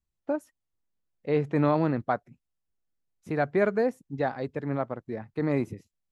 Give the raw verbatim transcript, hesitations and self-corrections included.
Entonces, este, no vamos en empate. Si la pierdes, ya, ahí termina la partida. ¿Qué me dices?